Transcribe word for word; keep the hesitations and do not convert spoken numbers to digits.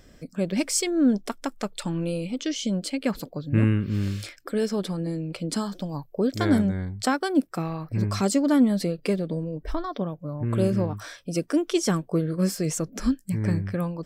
그래도 핵심 딱딱딱 정리해 주신 책이었었거든요. 음, 음. 그래서 저는 괜찮았던 것 같고 일단은 네네. 작으니까 계속 음. 가지고 다니면서 읽기도 너무 편하더라고요. 음. 그래서 이제 끊기지 않고 읽을 수 있었던 약간 음. 그런 것도